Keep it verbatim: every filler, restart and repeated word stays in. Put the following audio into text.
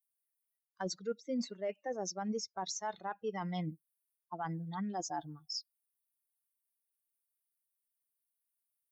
Els grups d'insurrectes es van dispersar ràpidament, abandonant les armes.